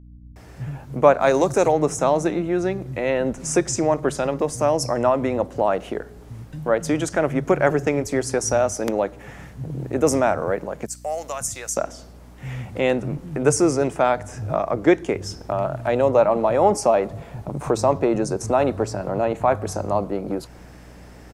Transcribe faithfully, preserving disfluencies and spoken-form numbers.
But I looked at all the styles that you're using, and sixty-one percent of those styles are not being applied here, right? So you just kind of, you put everything into your C S S, and like, it doesn't matter, right? Like, it's all .css. And this is, in fact, uh, a good case. Uh, I know that on my own side, for some pages, it's ninety percent or ninety-five percent not being used.